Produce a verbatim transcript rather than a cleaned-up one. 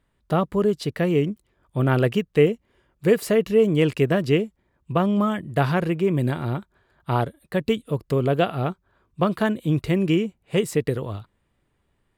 ᱛᱟᱯᱚᱨᱮ ᱪᱮᱠᱟᱹᱭᱟᱹᱧ, ᱚᱱᱟ ᱞᱟᱹᱜᱤᱫ ᱛᱮ ᱣᱮᱵᱥᱟᱭᱤᱴ ᱨᱮ ᱧᱮᱞ ᱠᱮᱫᱟ ᱡᱮ ᱵᱟᱝᱢᱟ ᱰᱟᱦᱟᱨ ᱨᱮᱜᱮ ᱢᱮᱱᱟᱜᱼᱟ ᱟᱨ ᱠᱟᱴᱤᱪ ᱚᱠᱛᱚ ᱞᱟᱜᱟᱜᱼᱟ ᱵᱟᱝᱠᱷᱟᱱ ᱤᱧ ᱴᱷᱮᱱ ᱜᱮ ᱦᱮᱡ ᱥᱮᱴᱮᱨᱚᱜᱼᱟ ᱾